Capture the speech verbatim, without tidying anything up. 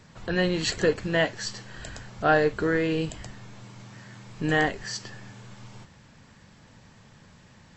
and then you just click next. I agree, next.